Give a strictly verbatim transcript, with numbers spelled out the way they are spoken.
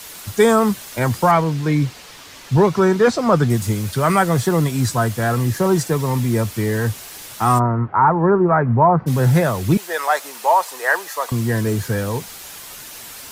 them and probably Brooklyn. There's some other good teams too. I'm not gonna shit on the East like that. I mean, Philly's still gonna be up there. Um, I really like Boston, but hell, we've been liking Boston every fucking year and they failed.